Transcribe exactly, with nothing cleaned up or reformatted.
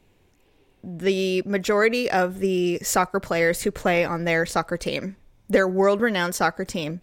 the majority of the soccer players who play on their soccer team, their world-renowned soccer team,